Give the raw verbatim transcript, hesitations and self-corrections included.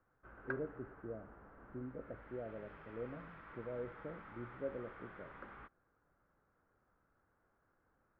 Era cristià, fill de Cassià de Barcelona, que va ésser bisbe de la ciutat.